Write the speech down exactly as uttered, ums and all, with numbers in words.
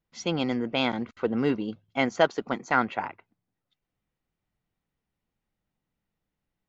singing in the band for the movie and subsequent soundtrack.